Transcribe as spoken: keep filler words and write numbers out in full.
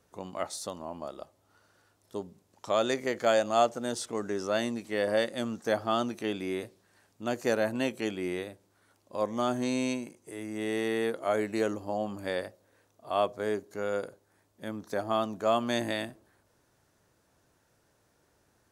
कुम अहसन अमला। तो खालिक कायनात ने इसको डिज़ाइन किया है इम्तिहान के लिए, न कि रहने के लिए, और ना ही ये आइडियल होम है। आप एक इम्तिहान गाह में हैं